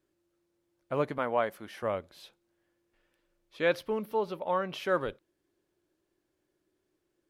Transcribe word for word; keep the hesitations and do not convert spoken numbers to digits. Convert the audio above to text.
I look at my wife, who shrugs. She had spoonfuls of orange sherbet.